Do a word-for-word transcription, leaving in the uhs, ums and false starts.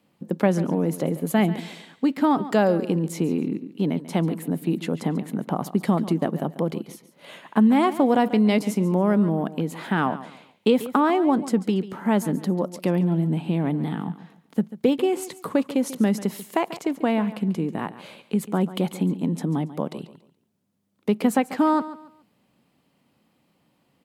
the present always stays the same. We can't go into, you know, ten weeks in the future or ten weeks in the past. We can't do that with our bodies. And therefore, what I've been noticing more and more is how, if I want to be present to what's going on in the here and now, the biggest, quickest, most effective way I can do that is by getting into my body. Because I can't